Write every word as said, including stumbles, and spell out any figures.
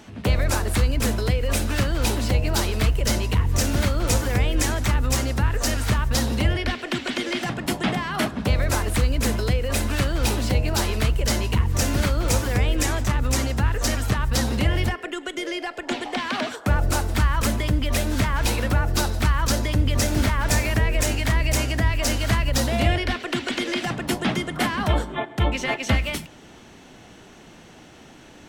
Everybody swinging to the latest groove. Shake it while you make it and you got to move. There ain't no stopping when your body's never stopping. Diddly doppa doopa diddly doppa doopa dow. Everybody swinging to the latest groove. Shake it while you make it and you got to move. There ain't no stopping when your body's never stopping. Diddly doppa doopa diddly doppa doopa dow. Pop pop pop a ding a ding dow. Dig it pop pop pop a ding a ding dow. Dag it dag it dig it dag it dig it dag it dig it dag it diddly doppa doopa diddly doppa doopa doopa dow. Shake it shake it.